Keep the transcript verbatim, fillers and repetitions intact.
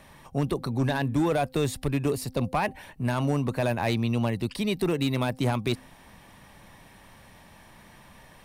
untuk kegunaan dua ratus penduduk setempat, namun bekalan air minuman itu kini turut dinikmati hampir